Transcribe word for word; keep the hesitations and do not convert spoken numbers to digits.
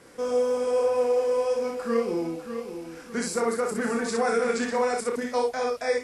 Oh, the crew. This is how it's got to be. Release your wild energy going out to the P O L A